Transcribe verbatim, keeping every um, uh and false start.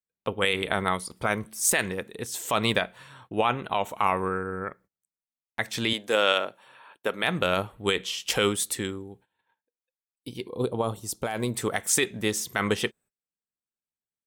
away, and I was planning to send it. It's funny that one of our, actually the the member which chose to, he, well, he's planning to exit this membership